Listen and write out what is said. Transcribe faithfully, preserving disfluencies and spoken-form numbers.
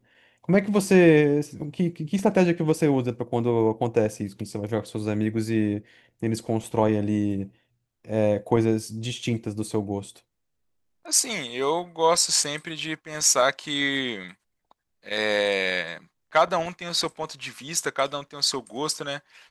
Como é que você. Que, que que estratégia que você usa para quando acontece isso? Quando você vai jogar com seus amigos e eles constroem ali é, coisas distintas do seu gosto? Assim, eu gosto sempre de pensar que é, cada um tem o seu ponto de vista, cada um tem o seu gosto, né?